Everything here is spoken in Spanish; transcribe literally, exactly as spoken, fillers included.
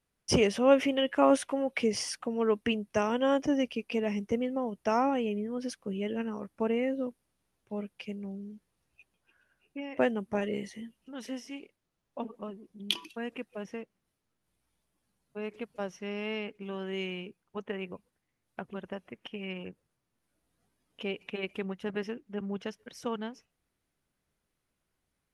Sí, eso al fin y al cabo es como que es como lo pintaban antes de que, que la gente misma votaba y ahí mismo se escogía el ganador por eso, porque no, Que pues no parece. no sé si, o, o puede que pase, puede que pase lo de, ¿cómo te digo? Acuérdate que, que, que, que muchas veces de muchas personas